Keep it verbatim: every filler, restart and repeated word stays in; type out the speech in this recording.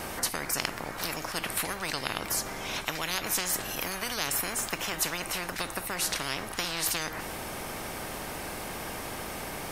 For example, we've included four read-alouds, and what happens is in the lessons, the kids read through the book the first time, they use their